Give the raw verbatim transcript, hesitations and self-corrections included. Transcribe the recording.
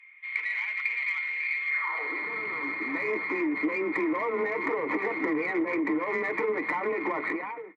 veintidós metros, fíjate bien, veintidós metros de cable coaxial.